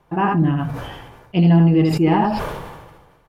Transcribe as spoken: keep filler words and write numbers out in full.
Wagner en la universidad